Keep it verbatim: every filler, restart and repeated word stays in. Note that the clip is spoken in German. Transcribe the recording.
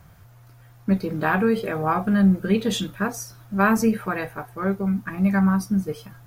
Mit dem dadurch erworbenen britischen Pass war sie vor der Verfolgung einigermaßen sicher.